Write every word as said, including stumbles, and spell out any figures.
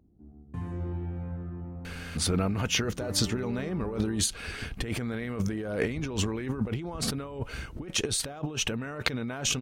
And I'm not sure if that's his real name or whether he's taken the name of the uh, Angels reliever, but he wants to know which established American and national